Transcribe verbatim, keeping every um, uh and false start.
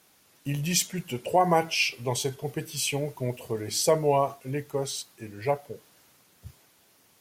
Il dispute trois matchs dans cette compétition contre les Samoa, l'Écosse et le Japon.